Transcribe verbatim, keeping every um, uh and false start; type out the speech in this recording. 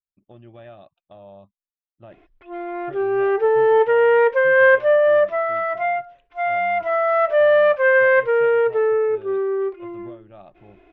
on your way up are like pretty nuts. People die, people die doing it frequently. Um, and like there's certain parts of the of the road up, or